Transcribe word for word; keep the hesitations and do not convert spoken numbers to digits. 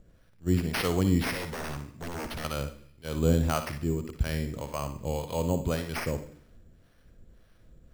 reasoning. So when you say um, when you're trying to you know, learn how to deal with the pain of um or, or not blame yourself,